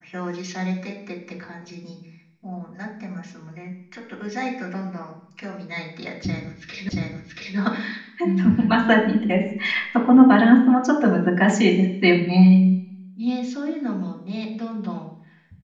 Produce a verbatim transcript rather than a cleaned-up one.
表示されてってって感じにもうなってますもんね。ちょっとうざいとどんどん興味ないってやっちゃいますけど、ちゃいますけど。まさにです。そこのバランスもちょっと難しいですよね。ね、そういうのもね、どんどん